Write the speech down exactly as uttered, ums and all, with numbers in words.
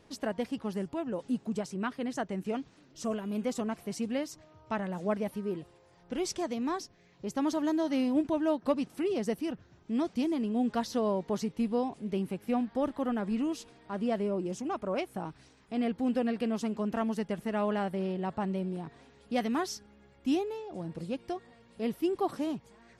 estratégicos del pueblo y cuyas imágenes, atención, solamente son accesibles para la Guardia Civil. Pero es que además estamos hablando de un pueblo COVID-free, es decir, no tiene ningún caso positivo de infección por coronavirus a día de hoy. Es una proeza en el punto en el que nos encontramos de tercera ola de la pandemia. Y además tiene, o en proyecto, el cinco G.